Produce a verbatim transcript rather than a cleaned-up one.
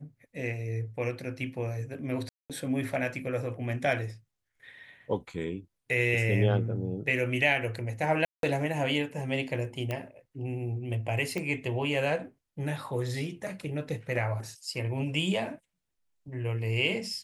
eh, por otro tipo de... Me gusta, soy muy fanático de los documentales. Ok, es Eh, genial también. pero mirá, lo que me estás hablando de las venas abiertas de América Latina, mm, me parece que te voy a dar una joyita que no te esperabas. Si algún día lo lees